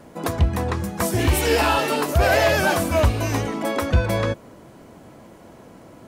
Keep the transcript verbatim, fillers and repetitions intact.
See all the favor from me.